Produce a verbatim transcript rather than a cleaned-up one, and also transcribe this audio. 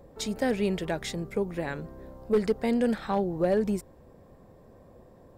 cheetah reintroduction program will depend on how well these